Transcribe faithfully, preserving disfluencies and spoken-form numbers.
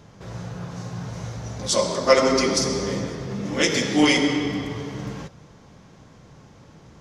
Non so per quale motivo state venendo. Nel momento in cui